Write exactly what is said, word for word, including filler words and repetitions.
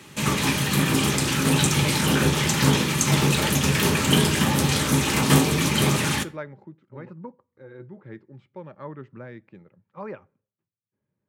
Het lijkt me goed. Hoe heet dat boek? Uh, het boek heet Ontspannen ouders, blije kinderen. Oh ja.